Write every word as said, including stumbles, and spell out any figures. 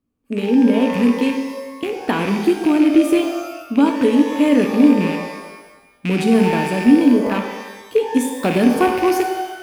میں نئے گھر کے ان تاروں کی کوالٹی سے واقعی حیرت میں ہوں۔ مجھے اندازہ بھی نہیں تھا کہ اس قدر فرق ہو سکتا۔